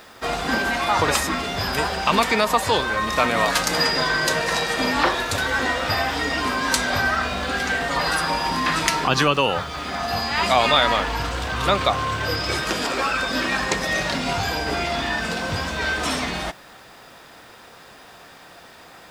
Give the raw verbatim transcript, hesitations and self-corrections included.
これす甘くなさそうだよ、見た目は。味はどう？あ、甘い甘い。なんか